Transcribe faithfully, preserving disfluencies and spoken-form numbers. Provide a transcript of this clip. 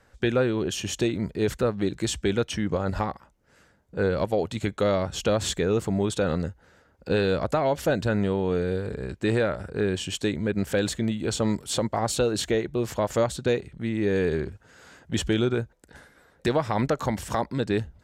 spiller jo et system efter, hvilke spillertyper han har, øh, og hvor de kan gøre størst skade for modstanderne. Øh, og der opfandt han jo øh, det her øh, system med den falske nier, som, som bare sad i skabet fra første dag, vi, øh, vi spillede det. Det var ham, der kom frem med det.